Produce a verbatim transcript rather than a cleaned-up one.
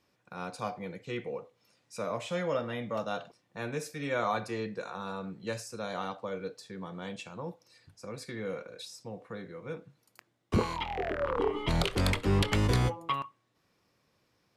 uh, typing in a keyboard. So I'll show you what I mean by that. And this video I did um, yesterday, I uploaded it to my main channel. So I'll just give you a, a small preview of it.